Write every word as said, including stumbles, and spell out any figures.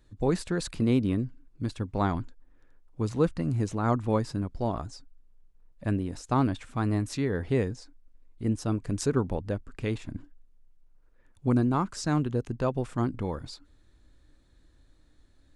boisterous Canadian, Mister Blount, was lifting his loud voice in applause, and the astonished financier his, in some considerable deprecation, when a knock sounded at the double front doors.